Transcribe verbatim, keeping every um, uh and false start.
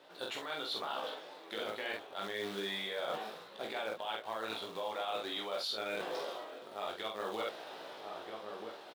A tremendous amount. Good. Okay. I mean, the uh, I got a bipartisan vote out of the U S Senate. Uh, Governor Whip. Uh, Governor Whip.